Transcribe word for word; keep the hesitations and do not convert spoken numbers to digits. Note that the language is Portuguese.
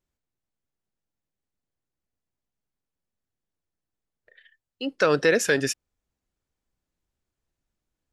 Então, interessante.